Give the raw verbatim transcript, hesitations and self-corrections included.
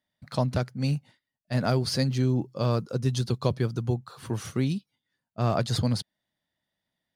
contact me, and I will send you uh, a digital copy of the book for free. Uh, I just want to